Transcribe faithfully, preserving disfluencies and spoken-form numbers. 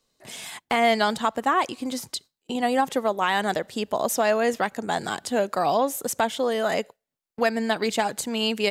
And on top of that, you can just, you know, you don't have to rely on other people. So I always recommend that to girls, especially like women that reach out to me via